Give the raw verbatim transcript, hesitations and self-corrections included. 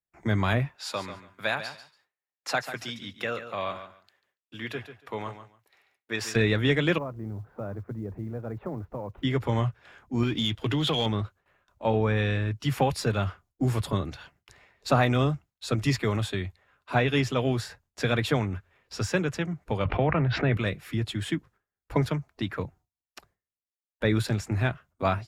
med mig som vært. Tak fordi I gad at lytte på mig. Hvis øh, jeg virker lidt råt lige nu, så er det fordi, at hele redaktionen står og kigger på mig ude i producerrummet, og øh, de fortsætter ufortrødent. Så har I noget, som de skal undersøge. Har I ris eller ros til redaktionen, så send det til dem på reporterne snabel-a to fire syv punktum d k. Bag udsendelsen her var